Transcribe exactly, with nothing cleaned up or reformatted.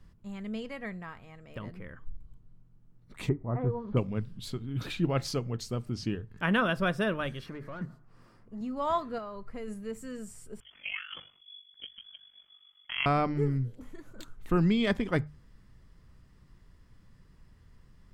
Animated or not animated? Don't care. Kate watches so much. So, she watched so much stuff this year. I know. That's why I said, like, it should be fun. You all go, because this is... Um, for me, I think, like,